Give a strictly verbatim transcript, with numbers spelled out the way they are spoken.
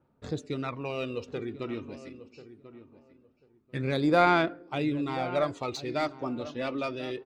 gestionarlo en los territorios vecinos. En realidad hay una gran falsedad cuando se habla de